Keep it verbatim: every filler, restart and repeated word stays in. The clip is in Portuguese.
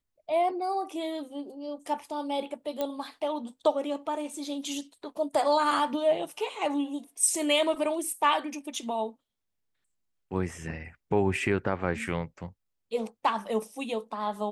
É, não, que o Capitão América pegando o martelo do Thor e aparece gente de tudo quanto é lado. Aí eu fiquei, é, o cinema virou um estádio de futebol. Pois é. Poxa, eu tava junto. Eu tava, eu fui, eu tava.